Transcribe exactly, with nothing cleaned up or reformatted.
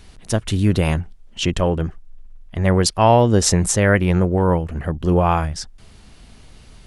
"It's up to you, Dan," she told him, and there was all the sincerity in the world in her blue eyes.